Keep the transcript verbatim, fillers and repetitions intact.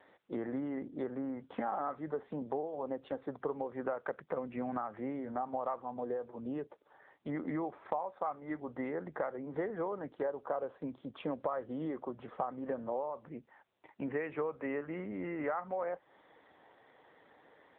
Ele, ele tinha a vida assim boa, né? Tinha sido promovido a capitão de um navio, namorava uma mulher bonita. E, e o falso amigo dele, cara, invejou, né? Que era o cara assim que tinha um pai rico, de família nobre, invejou dele e armou essa